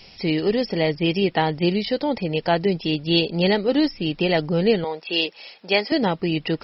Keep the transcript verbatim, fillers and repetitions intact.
to Urusla Zerita, Zelushoton Tenica Dunchi, Nilam Urusi, de la Gunle Lonchi, Jansuna Puyu